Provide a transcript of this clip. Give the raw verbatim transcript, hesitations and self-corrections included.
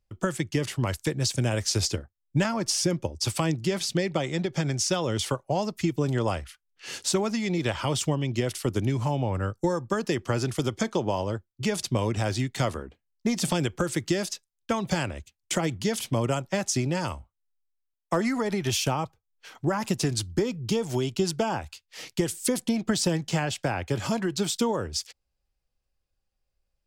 The perfect gift for my fitness fanatic sister. Now it's simple to find gifts made by independent sellers for all the people in your life. So whether you need a housewarming gift for the new homeowner or a birthday present for the pickleballer, Gift Mode has you covered. Need to find the perfect gift? Don't panic. Try Gift Mode on Etsy now. Are you ready to shop? Rakuten's Big Give Week is back. Get fifteen percent cash back at hundreds of stores.